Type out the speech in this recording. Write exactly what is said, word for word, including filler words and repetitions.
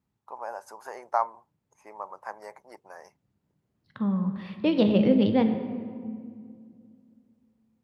Có vẻ là Xuân sẽ yên tâm khi mà mình tham gia cái dịp này. Ờ, nếu vậy thì Uyên nghĩ là